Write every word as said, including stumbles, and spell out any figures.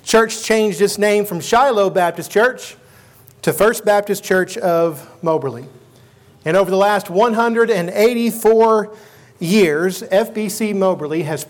Church changed its name from Shiloh Baptist Church to First Baptist Church of Moberly. And over the last one hundred eighty-four years, F B C Moberly has